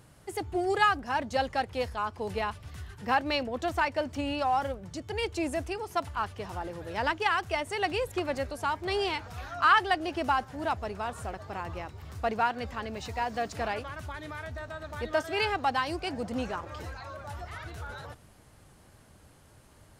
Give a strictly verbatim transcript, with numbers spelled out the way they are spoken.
से पूरा घर जल करके खाक हो गया। घर में मोटरसाइकिल थी और जितनी चीजें थी वो सब आग के हवाले हो गई। हालांकि आग कैसे लगी इसकी वजह तो साफ नहीं है। आग लगने के बाद पूरा परिवार सड़क पर आ गया। परिवार ने थाने में शिकायत दर्ज कराई। ये तस्वीरें हैं बदायूं के गुधनी गांव की।